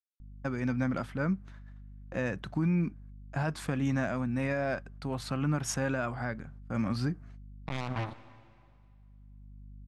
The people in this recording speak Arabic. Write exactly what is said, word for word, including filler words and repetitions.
بقينا بنعمل افلام آه تكون هادفة لينا او ان هي توصل لنا رسالة او حاجة، فاهم قصدي؟